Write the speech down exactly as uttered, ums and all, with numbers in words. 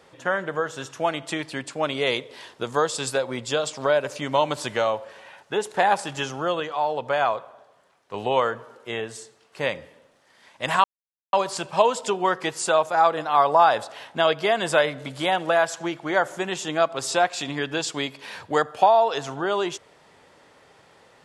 Turn to verses twenty-two through twenty-eight, the verses that we just read a few moments ago. This passage is really all about the Lord is King and how it's supposed to work itself out in our lives. Now again, as I began last week, we are finishing up a section here this week where Paul is really